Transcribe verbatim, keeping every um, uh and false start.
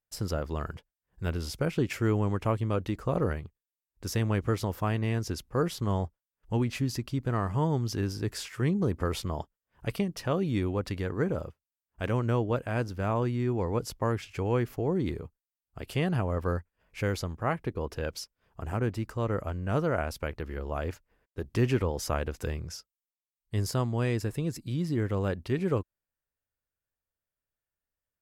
lessons I've learned. And that is especially true when we're talking about decluttering. The same way personal finance is personal, what we choose to keep in our homes is extremely personal. I can't tell you what to get rid of. I don't know what adds value or what sparks joy for you. I can, however, share some practical tips on how to declutter another aspect of your life, the digital side of things. In some ways, I think it's easier to let digital